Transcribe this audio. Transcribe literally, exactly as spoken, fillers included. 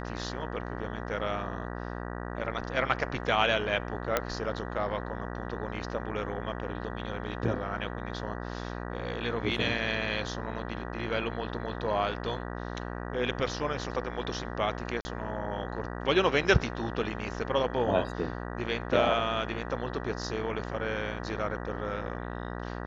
tantissimo perché ovviamente era, era una, era una capitale all'epoca che se la giocava con, appunto, con Istanbul e Roma per il dominio del Mediterraneo, quindi insomma eh, le rovine sono di, di livello molto molto alto, eh, le persone sono state molto simpatiche, sono cor- vogliono venderti tutto all'inizio, però dopo Eh sì, chiaro. diventa, diventa molto piacevole fare girare per,